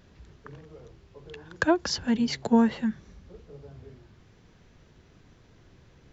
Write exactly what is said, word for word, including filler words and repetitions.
как сварить кофе